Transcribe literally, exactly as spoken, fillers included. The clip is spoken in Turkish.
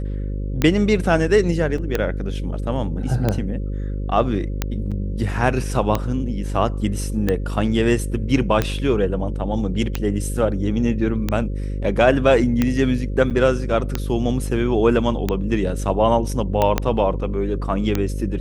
Benim bir tane de Nijeryalı bir arkadaşım var, tamam mı? İsmi Timi. Abi her sabahın saat yedisinde Kanye West'te bir başlıyor eleman, tamam mı? Bir playlisti var, yemin ediyorum ben ya galiba İngilizce müzikten birazcık artık soğumamın sebebi o eleman olabilir ya. Sabahın altısında bağırta bağırta böyle Kanye West'idir,